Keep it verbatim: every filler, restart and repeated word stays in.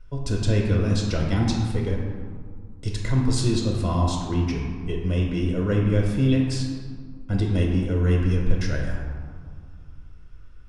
To take a less gigantic figure, it compasses a vast region. It may be Arabia Felix, and it may be Arabia Petraea.